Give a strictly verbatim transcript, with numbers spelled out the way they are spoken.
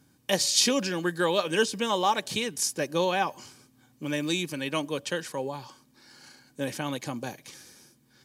as children, we grow up. There's been a lot of kids that go out when they leave and they don't go to church for a while. Then they finally come back.